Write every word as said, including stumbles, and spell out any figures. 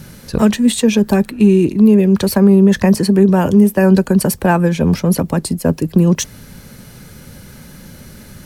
Co? Oczywiście, że tak i nie wiem, czasami mieszkańcy sobie chyba nie zdają do końca sprawy, że muszą zapłacić za tych nieuczciwych